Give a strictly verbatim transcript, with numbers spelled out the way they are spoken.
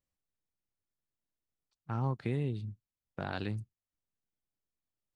Ah, ok. Dale.